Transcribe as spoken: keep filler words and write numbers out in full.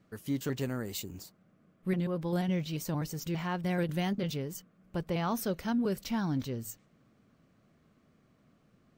for future generations. Renewable energy sources do have their advantages, but they also come with challenges.